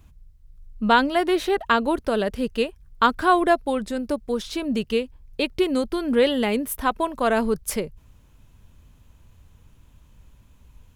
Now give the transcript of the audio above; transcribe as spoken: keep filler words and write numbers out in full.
বাংলাদেশের আগরতলা থেকে আখাউড়া পর্যন্ত পশ্চিম দিকে একটি নতুন রেললাইন স্থাপন করা হচ্ছে।